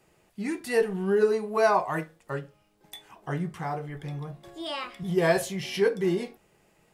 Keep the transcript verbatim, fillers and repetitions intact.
You did really well. Are, are, are you proud of your penguin? Yeah. Yes, you should be.